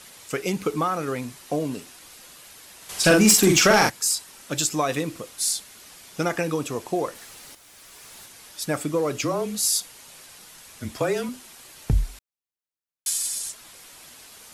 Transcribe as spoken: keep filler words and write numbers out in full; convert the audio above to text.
for input monitoring only. So now these three tracks are just live inputs. They're not going to go into record. So now if we go to our drums and play them,